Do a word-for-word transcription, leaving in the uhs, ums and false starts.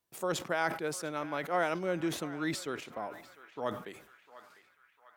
first practice, and I'm like, all right, I'm going to do some research about rugby.